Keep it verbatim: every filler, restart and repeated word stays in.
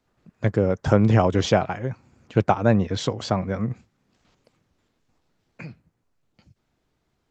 那个藤条就下来了，就打在你的手上这样。